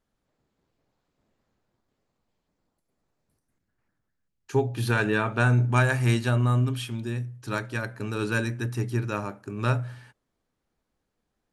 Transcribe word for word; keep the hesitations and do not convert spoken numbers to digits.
Çok güzel ya. Ben baya heyecanlandım şimdi Trakya hakkında, özellikle Tekirdağ hakkında.